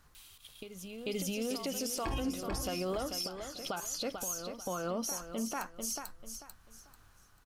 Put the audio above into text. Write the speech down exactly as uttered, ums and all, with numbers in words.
It is used, it is used as a solvent for cellulose, plastics, oils, and fats.